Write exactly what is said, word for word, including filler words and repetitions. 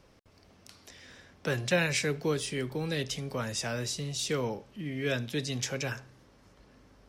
本站是过去宫内厅管辖的新宿御苑最近车站。